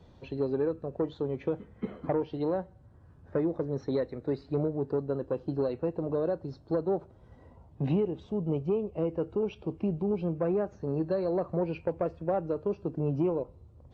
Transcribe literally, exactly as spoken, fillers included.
дела заберет, но кончится у него что? Хорошие дела, фаюхаз мин сайятим, то есть ему будут отданы плохие дела. И поэтому говорят, из плодов веры в судный день, а это то, что ты должен бояться, не дай Аллах, можешь попасть в ад за то, что ты не делал.